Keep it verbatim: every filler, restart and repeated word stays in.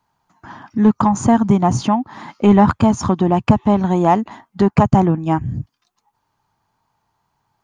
Le Concert des Nations et l'Orchestre de la Capella Reial de Catalunya.